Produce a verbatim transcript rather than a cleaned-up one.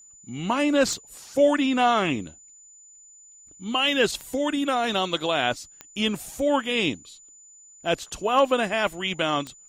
minus forty-nine. Minus forty-nine on the glass in four games. That's twelve and a half rebounds